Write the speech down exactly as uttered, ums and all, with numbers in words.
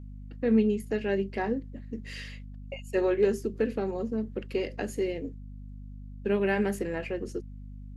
feminista radical. Se volvió súper famosa porque hace programas en las redes sociales